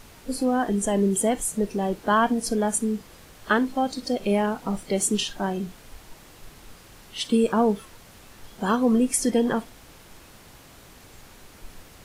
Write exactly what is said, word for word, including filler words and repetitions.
Josua in seinem Selbstmitleid baden zu lassen, antwortete er auf dessen Schrei: »Steh auf! Warum liegst du denn auf